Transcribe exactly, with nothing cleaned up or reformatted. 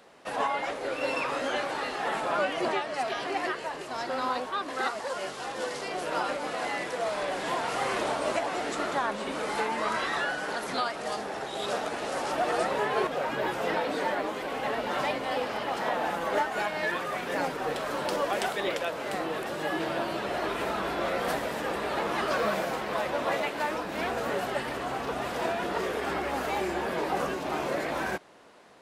That's light one.